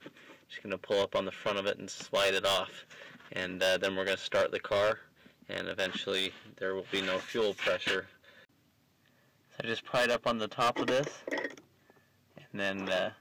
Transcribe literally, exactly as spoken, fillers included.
Just going to pull up on the front of it and slide it off, and uh, then we're going to start the car, and eventually there will be no fuel pressure. So I just pry it up on the top of this, and then uh,